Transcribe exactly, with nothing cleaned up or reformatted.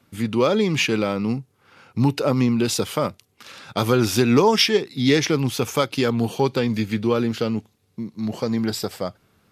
האינדיבידואליים שלנו מותאמים לשפה. אבל זה לא שיש לנו שפה כי המוחות האינדיבידואליים שלנו מוכנים לשפה.